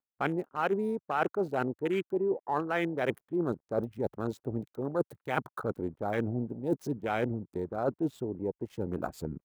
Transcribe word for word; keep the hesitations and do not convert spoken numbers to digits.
پننہِ R V پارکٕچ زانٛکٲری کٔرِو آن لاین ڈائریکٹری منٛز درج یتھ منٛز تُہنٛدۍ قۭمَت، کیمپ خٲطرٕ جایَن ہُنٛد میٚژ، جایَن ہُنٛد تعداد تہٕ سہوٗلِیات شٲمِل آسن۔